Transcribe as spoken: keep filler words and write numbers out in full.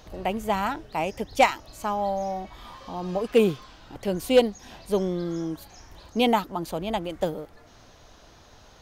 Đánh giá cái thực trạng sau mỗi kỳ, thường xuyên dùng liên lạc bằng sổ liên lạc điện tử.